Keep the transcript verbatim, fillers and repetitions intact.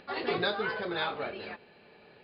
Nothing's coming out right now.